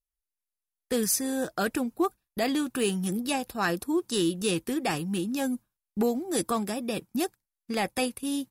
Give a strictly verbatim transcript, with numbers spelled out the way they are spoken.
Từ xưa ở Trung Quốc đã lưu truyền những giai thoại thú vị về tứ đại mỹ nhân, bốn người con gái đẹp nhất là Tây Thi,